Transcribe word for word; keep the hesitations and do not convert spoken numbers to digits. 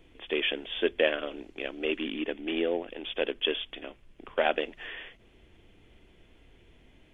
station, sit down, you know, maybe eat a meal instead of just, you know, grabbing